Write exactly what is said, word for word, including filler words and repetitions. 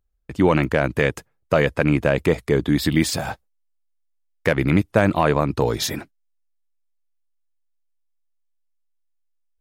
juonenkäänteet tai että niitä ei kehkeytyisi lisää. Kävi nimittäin aivan toisin.